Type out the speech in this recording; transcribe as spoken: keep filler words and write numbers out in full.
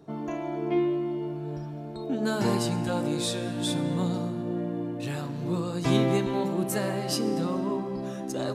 那爱情到底是什么？让我一片模糊在心头，在